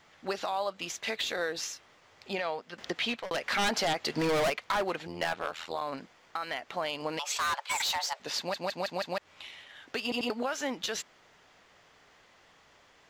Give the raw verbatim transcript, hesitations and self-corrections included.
with all of these pictures, you know, the, the people that contacted me were like, I would have never flown on that plane when they saw the pictures of the swim, swim, swim, swim. But you know, it wasn't just